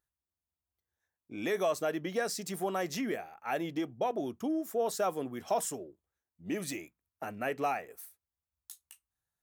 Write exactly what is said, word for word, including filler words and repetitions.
Lagos na the biggest city for Nigeria and e dey bubble two four seven with hustle, music and nightlife.